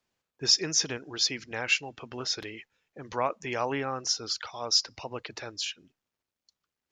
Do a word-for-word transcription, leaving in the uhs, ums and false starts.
This incident received national publicity and brought the Alliance's cause to public attention.